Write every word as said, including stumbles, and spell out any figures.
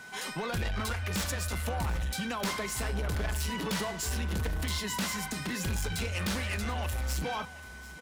Well, I let my records testify. You know what they say about sleeper dogs, sleeping the fishes. This is the business of getting written off. Spy